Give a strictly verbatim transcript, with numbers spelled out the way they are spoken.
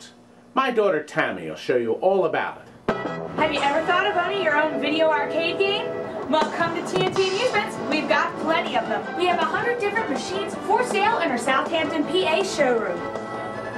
My daughter Tammy will show you all about it. Have you ever thought of owning your own video arcade game? Well, come to T N T Amusements. We've got plenty of them. We have a hundred different machines for sale in our Southampton, P A showroom.